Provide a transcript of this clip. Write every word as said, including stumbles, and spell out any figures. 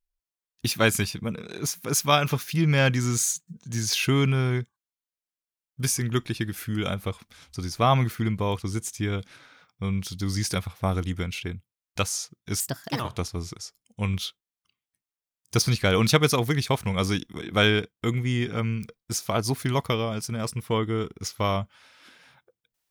ich weiß nicht, man, es, es war einfach viel mehr dieses, dieses schöne, bisschen glückliche Gefühl einfach, so dieses warme Gefühl im Bauch, du sitzt hier und du siehst einfach wahre Liebe entstehen. Das ist doch genau das, was es ist. Und das finde ich geil. Und ich habe jetzt auch wirklich Hoffnung, also weil irgendwie, ähm, es war halt so viel lockerer als in der ersten Folge. Es war